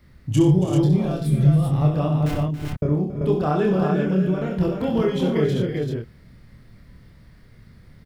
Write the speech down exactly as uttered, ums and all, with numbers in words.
જો હું આજની આજ સુધીમાં આ કામ આ કામ કરું તો કાલે મને લેમન દ્વારા ઠપકો મળી શકે છે.